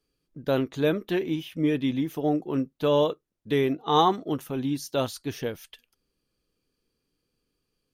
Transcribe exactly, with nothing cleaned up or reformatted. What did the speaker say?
Dann klemmte ich mir die Lieferung unter den Arm und verließ das Geschäft.